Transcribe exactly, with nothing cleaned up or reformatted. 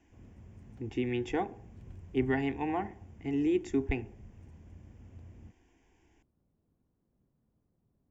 Jimmy Chok, Ibrahim Omar, and Lee Tzu Pheng.